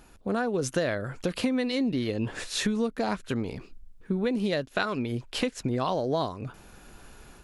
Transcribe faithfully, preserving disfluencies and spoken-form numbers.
When I was there, there came an Indian to look after me, who when he had found me, kicked me all along.